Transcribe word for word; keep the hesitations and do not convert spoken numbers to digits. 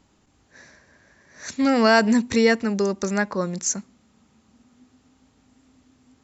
ну ладно приятно было познакомиться